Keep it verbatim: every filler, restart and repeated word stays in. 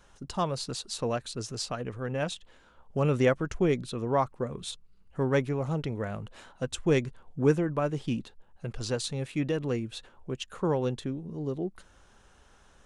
The Thomisus selects as the site of her nest one of the upper twigs of the rock rose, her regular hunting ground, a twig withered by the heat and possessing a few dead leaves which curl into a little